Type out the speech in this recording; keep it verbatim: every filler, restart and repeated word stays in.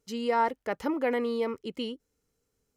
जी R कथं गणनीयम् इति